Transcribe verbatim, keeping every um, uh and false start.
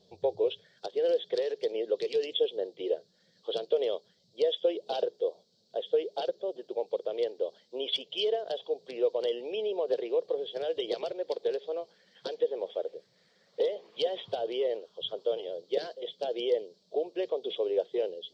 pocos, haciéndoles creer que mi, lo que yo he dicho es mentira. José Antonio, ya estoy harto, estoy harto de tu comportamiento. Ni siquiera has cumplido con el mínimo de rigor profesional de llamarme por teléfono antes de mofarte. ¿Eh? Ya está bien, José Antonio, ya está bien. Cumple con tus obligaciones.